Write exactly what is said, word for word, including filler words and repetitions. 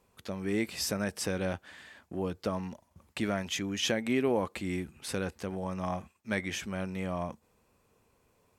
végig, hiszen egyszerre voltam kíváncsi újságíró, aki szerette volna megismerni a